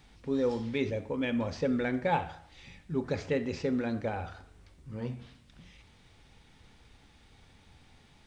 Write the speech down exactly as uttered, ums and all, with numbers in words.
Podeu veure com és a Saint-Blancard, el castell de Saint-Blancard. Oui.